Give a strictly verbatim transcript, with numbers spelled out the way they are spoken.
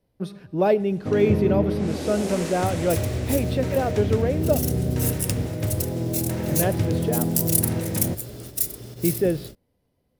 lightning crazy, and all of a sudden the sun comes out, and you're like, hey, check it out, there's a rainbow. And that's Miss Chapel. He says,